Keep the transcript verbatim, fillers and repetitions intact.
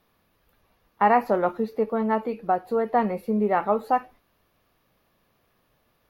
Arazo logistikoengatik batzuetan ezin dira gauzak